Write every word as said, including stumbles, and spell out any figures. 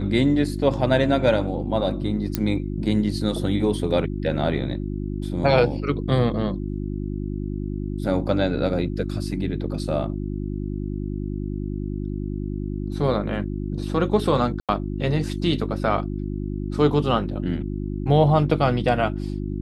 現実と離れながらも、まだ現実み、現実のその要素があるみたいなのあるよね。そだから、の、それ、うんうん。そのお金だから言ったら稼げるとかさ、そうだね。それこそなんか エヌエフティー とかさ、そういうことなんだよ。うん。モンハンとかみたいな